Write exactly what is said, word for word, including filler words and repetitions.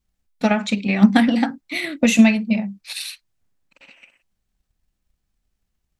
Fotoğraf çekiliyor onlarla. Hoşuma gidiyor.